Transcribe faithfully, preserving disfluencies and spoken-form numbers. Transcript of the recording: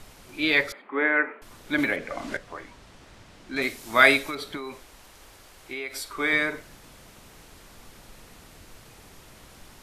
ax squared, let me write down that for you. Like y equals to ax squared